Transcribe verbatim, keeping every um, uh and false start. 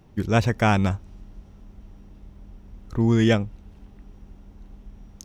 หยุดราชการนะรู้หรือยัง